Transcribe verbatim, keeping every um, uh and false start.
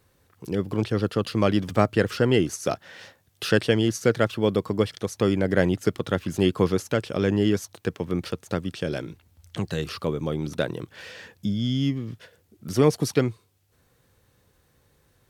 w gruncie rzeczy otrzymali dwa pierwsze miejsca. Trzecie miejsce trafiło do kogoś, kto stoi na granicy, potrafi z niej korzystać, ale nie jest typowym przedstawicielem tej szkoły, moim zdaniem. I w związku z tym